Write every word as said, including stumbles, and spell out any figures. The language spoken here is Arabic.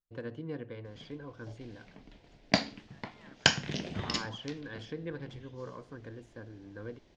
تلاتين يا أربعين، عشرين أو خمسين لأ. اه عشرين عشرين دي ما كانش فيه كورة أصلا، كان لسه النوادي